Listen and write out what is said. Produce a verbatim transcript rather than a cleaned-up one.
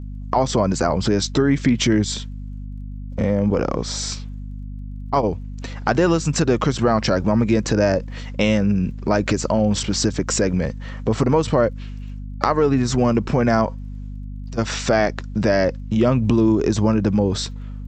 also on this album. So there's three features. And what else? Oh, I did listen to the Chris Brown track, but I'm gonna get into that in like its own specific segment. But for the most part, I really just wanted to point out the fact that Yung Bleu is one of the most